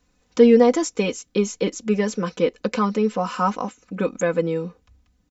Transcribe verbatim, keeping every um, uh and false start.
the united states is its biggest market accounting for half of group revenue